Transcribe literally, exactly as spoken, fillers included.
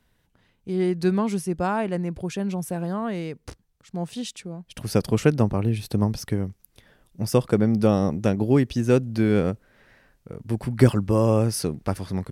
Et demain, je sais pas, et l'année prochaine, j'en sais rien, et pff, je m'en fiche, tu vois. Je trouve ça trop chouette d'en parler, justement, parce que on sort quand même d'un, d'un gros épisode de euh, beaucoup girl boss, pas forcément que